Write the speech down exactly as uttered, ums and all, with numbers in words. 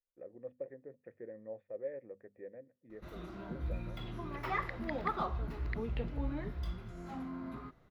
Algunos pacientes prefieren no saber lo que tienen y eso dificulta, ¿no? Uy, ¿qué pones?